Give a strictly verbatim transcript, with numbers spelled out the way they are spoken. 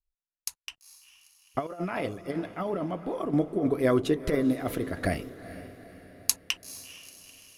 Aora Nile en aora mabor mokwongo e aoche te ne Afrika kae.